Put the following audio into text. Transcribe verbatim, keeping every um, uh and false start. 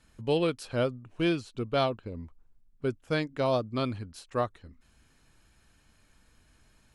Bullets had whizzed about him, but thank God none had struck him.